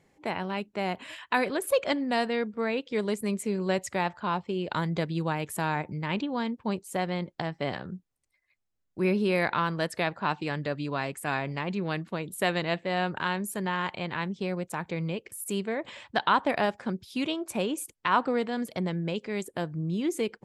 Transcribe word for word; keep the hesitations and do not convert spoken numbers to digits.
That I like that. All right, let's take another break. You're listening to Let's Grab Coffee on W Y X R ninety-one point seven F M. We're here on Let's Grab Coffee on W Y X R ninety-one point seven F M. I'm Sanaa, and I'm here with Doctor Nick Seaver, the author of Computing Taste, Algorithms, and the Makers of Music